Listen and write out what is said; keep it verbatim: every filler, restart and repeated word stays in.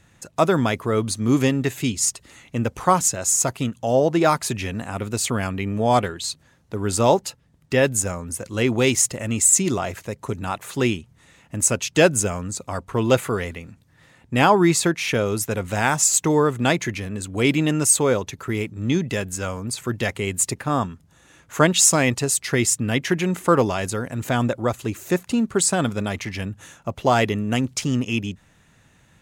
Other microbes move in to feast, in the process sucking all the oxygen out of the surrounding waters. The result? Dead zones that lay waste to any sea life that could not flee. And such dead zones are proliferating. Now research shows that a vast store of nitrogen is waiting in the soil to create new dead zones for decades to come. French scientists traced nitrogen fertilizer and found that roughly fifteen percent of the nitrogen applied in nineteen eighty